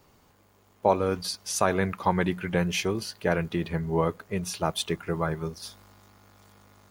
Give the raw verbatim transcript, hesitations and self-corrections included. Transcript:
Pollard's silent comedy credentials guaranteed him work in slapstick revivals.